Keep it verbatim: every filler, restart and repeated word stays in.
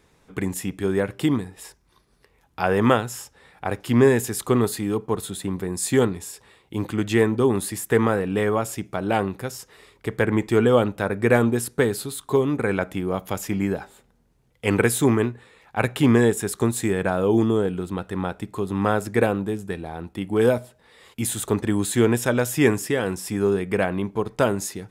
el principio de Arquímedes. Además, Arquímedes es conocido por sus invenciones, incluyendo un sistema de levas y palancas que permitió levantar grandes pesos con relativa facilidad. En resumen, Arquímedes es considerado uno de los matemáticos más grandes de la antigüedad, y sus contribuciones a la ciencia han sido de gran importancia,